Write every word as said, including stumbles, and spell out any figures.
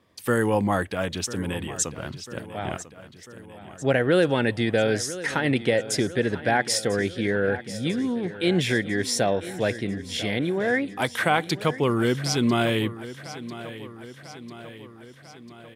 very well marked. I just am an idiot sometimes. Wow. What I really want to do, though, is kind of get to a bit of the backstory here. You injured yourself like in January? I cracked a couple of ribs in my...